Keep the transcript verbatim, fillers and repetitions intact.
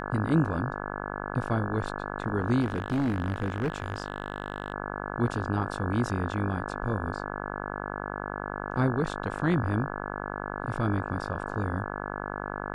In England, if I wished to relieve a dean of his riches, which is not so easy as you might suppose, I wished to frame him, if I make myself clear,